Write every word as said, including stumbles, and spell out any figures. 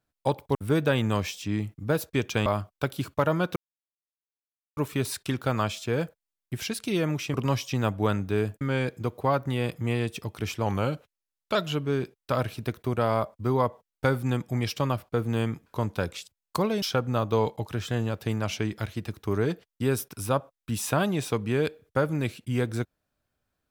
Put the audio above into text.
odpor, wydajności, bezpieczeństwa. Takich parametrów jest kilkanaście i wszystkie je musimy odporności na błędy musimy dokładnie mieć określone, tak żeby ta architektura była pewnym, umieszczona w pewnym kontekście. Kolejna potrzebna do określenia tej naszej architektury jest zapisanie sobie pewnych i egzekucji